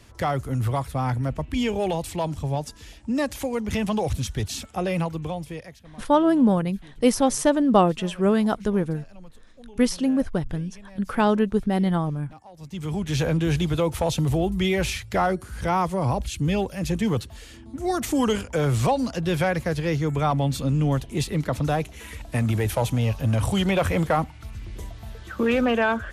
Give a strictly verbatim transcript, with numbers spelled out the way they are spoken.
Kuik, een vrachtwagen met papierrollen, had vlam gevat, net voor het begin van de ochtendspits. Alleen had de brandweer extra... The following morning, they saw seven barges rowing up the river, bristling with weapons and crowded with men in armor. Alternatieve routes en dus liep het ook vast in bijvoorbeeld Beers, Kuik, Graven, Haps, Mil en Sint-Hubert. Woordvoerder van de veiligheidsregio Brabant-Noord is Imka van Dijk. En die weet vast meer. Een goedemiddag, Imka. Goedemiddag.